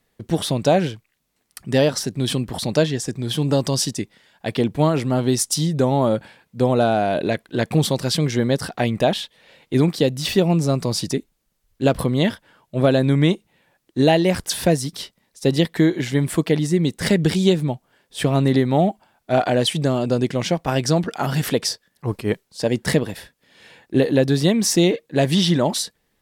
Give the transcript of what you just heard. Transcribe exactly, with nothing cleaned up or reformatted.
pourcentage, derrière cette notion de pourcentage, il y a cette notion d'intensité. À quel point je m'investis dans, euh, dans la, la, la concentration que je vais mettre à une tâche. Et donc, il y a différentes intensités. La première, on va la nommer l'alerte phasique, c'est-à-dire que je vais me focaliser, mais très brièvement, sur un élément à, à la suite d'un, d'un déclencheur, par exemple, un réflexe. Ok. Ça va être très bref. La, la deuxième, c'est la vigilance.